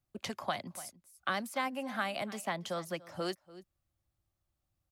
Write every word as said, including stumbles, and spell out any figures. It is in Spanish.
to Quince. I'm snagging high-end essentials like cozy